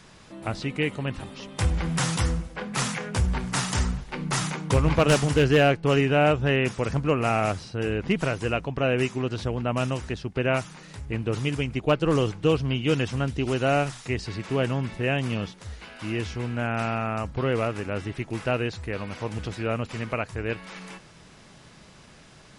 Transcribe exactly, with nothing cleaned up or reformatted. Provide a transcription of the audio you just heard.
Así que comenzamos. Con un par de apuntes de actualidad, eh, por ejemplo, las eh, cifras de la compra de vehículos de segunda mano, que supera en dos mil veinticuatro los dos millones, una antigüedad que se sitúa en once años, y es una prueba de las dificultades que a lo mejor muchos ciudadanos tienen para acceder